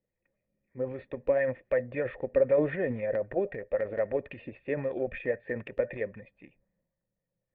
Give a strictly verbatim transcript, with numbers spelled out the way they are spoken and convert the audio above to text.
Мы выступаем в поддержку продолжения работы по разработке системы общей оценки потребностей.